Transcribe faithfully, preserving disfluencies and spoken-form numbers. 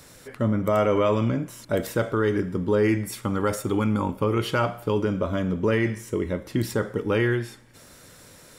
From Envato Elements, I've separated the blades from the rest of the windmill in Photoshop, filled in behind the blades, so we have two separate layers.